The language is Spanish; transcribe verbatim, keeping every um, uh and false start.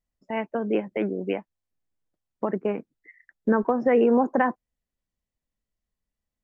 estos días de lluvia, porque no conseguimos transporte